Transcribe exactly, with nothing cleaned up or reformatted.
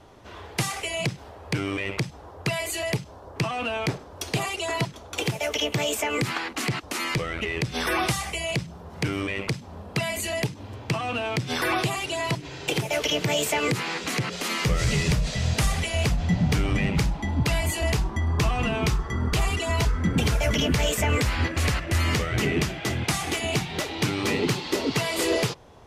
Play some work it, do it, raise it, harder, hang out, together we can play some work it, do it, raise it, harder, hang out, together we can play some work it, do it, raise it,